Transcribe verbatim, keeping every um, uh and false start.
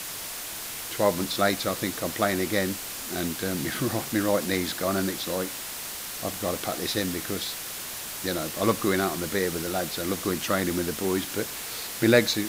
twelve months later, I think I'm playing again, and um, my, right, my right knee's gone, and it's like, I've got to pack this in, because, you know, I love going out on the beer with the lads, I love going training with the boys, but my legs,